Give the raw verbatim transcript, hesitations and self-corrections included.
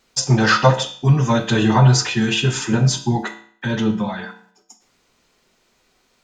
Osten der Stadt, unweit der Johanneskirche Flensburg-Edelweiß.